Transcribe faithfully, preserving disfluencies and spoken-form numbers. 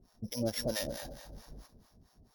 行きましたね。